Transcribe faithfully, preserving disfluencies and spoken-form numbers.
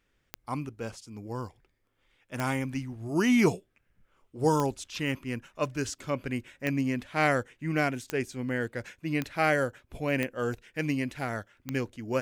I'm the best in the world. And I am the real world's champion of this company and the entire United States of America, the entire planet Earth, and the entire Milky Way.